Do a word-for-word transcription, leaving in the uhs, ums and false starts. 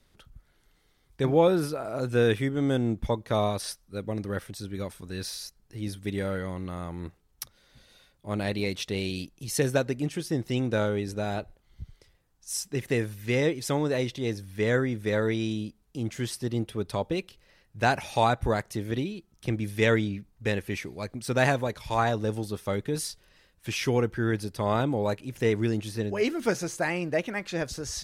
There was uh, the Huberman podcast, that one of the references we got for this, his video on um, on A D H D. He says that the interesting thing, though, is that if they're very, if someone with A D H D is very, very interested into a topic, that hyperactivity can be very beneficial. Like, so they have like higher levels of focus for shorter periods of time, or like if they're really interested in... Well, even for sustained, they can actually have sus-